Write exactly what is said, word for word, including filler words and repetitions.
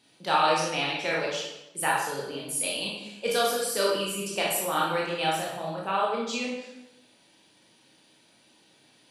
dollars a manicure, which is absolutely insane. It's also so easy to get salon-worthy nails at home with Olive and June.